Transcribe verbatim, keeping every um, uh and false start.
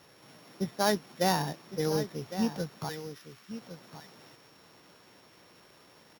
Besides that, there was a heap of fights.